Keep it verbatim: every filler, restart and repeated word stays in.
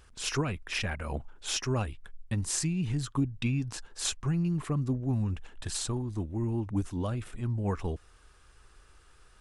Strike, shadow, strike, and see his good deeds springing from the wound to sow the world with life immortal.